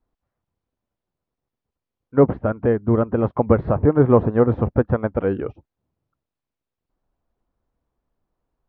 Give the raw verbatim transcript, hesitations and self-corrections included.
No obstante, durante las conversaciones los señores sospechan entre ellos.